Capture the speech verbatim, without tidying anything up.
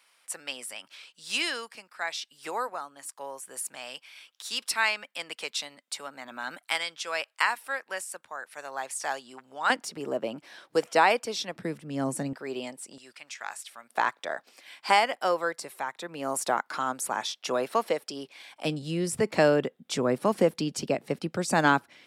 It's amazing. You can crush your wellness goals this May, keep time in the kitchen to a minimum, and enjoy effortless support for the lifestyle you want to be living with dietitian-approved meals and ingredients you can trust from Factor. Head over to factormeals.com slash joyful50 and use the code joyful fifty to get fifty percent off